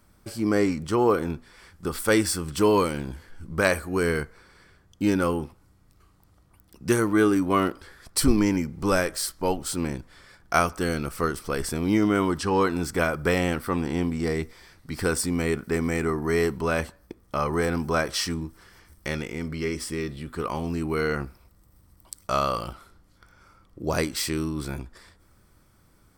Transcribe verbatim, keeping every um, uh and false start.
He made Jordan the face of Jordan back where, you know, there really weren't too many black spokesmen out there in the first place. And when you remember Jordan's got banned from the N B A because he made they made a red black uh, red and black shoe, and the N B A said you could only wear uh, white shoes, and